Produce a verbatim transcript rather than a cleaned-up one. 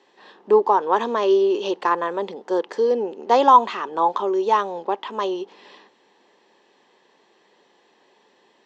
ดูก่อนว่าทำไมเหตุการณ์นั้นมันถึงเกิดขึ้นได้ลองถามน้องเขาหรือยังว่าทำไม